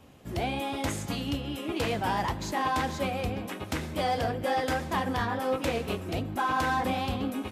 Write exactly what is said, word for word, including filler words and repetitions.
Nestírjeva rakšáře, galor, galor, tarnálově, get make